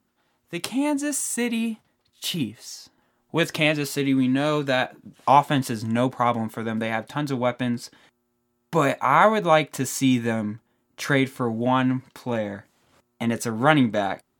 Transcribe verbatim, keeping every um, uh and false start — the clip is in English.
the Kansas City Chiefs. With Kansas City, we know that offense is no problem for them. They have tons of weapons. But I would like to see them trade for one player, and it's a running back.